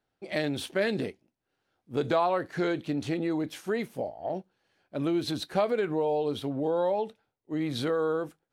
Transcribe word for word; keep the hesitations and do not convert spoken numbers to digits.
and spending. The dollar could continue its free fall and lose its coveted role as the world reserve